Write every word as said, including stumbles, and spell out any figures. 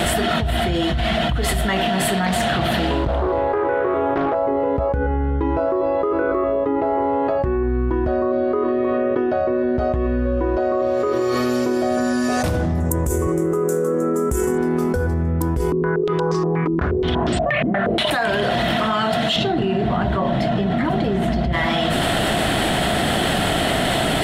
It's the coffee. Chris is making us a nice coffee. So, I'll show you what I got in Aldi's today.